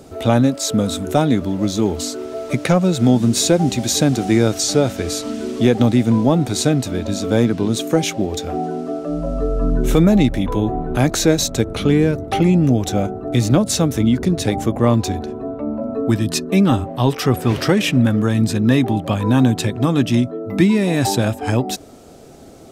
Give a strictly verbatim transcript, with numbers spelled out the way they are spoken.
planet's most valuable resource. It covers more than seventy percent of the Earth's surface, yet not even one percent of it is available as fresh water. For many people, access to clear, clean water is not something you can take for granted. With its Inga ultrafiltration membranes enabled by nanotechnology, B A S F helps